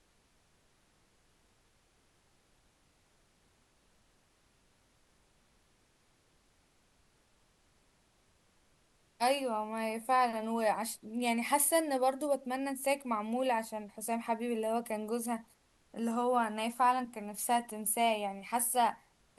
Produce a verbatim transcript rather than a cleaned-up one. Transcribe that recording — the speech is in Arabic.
ايوه، ما هي فعلا. وعش يعني حاسه ان برضو بتمنى انساك معمول عشان حسام حبيبي اللي هو كان جوزها، اللي هو ان هي فعلا كان نفسها تنساه. يعني حاسه